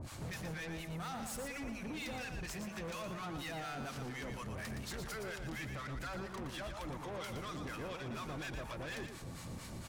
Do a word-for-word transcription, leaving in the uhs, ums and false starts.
che deveni sei un guida del presidente Orwell la prohibió por ley. Si ustedes publicitan algo ya colocó el bronceador en la maleta para él.